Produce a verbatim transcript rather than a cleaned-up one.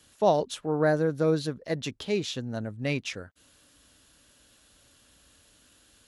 faults were rather those of education than of nature.